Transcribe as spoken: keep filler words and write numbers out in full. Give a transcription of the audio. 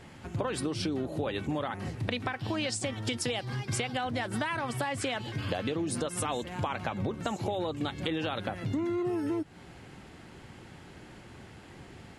Прочь с души уходит мурак. Припаркуешься чуть свет. Все галдят. Здоров, сосед. Доберусь до Саут-парка. Будь там холодно или жарко.